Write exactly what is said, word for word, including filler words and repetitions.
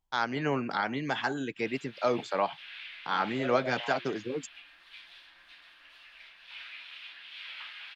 عاملينه عاملين محل كريتيف قوي بصراحه. عاملين الواجهه بتاعته ازاز.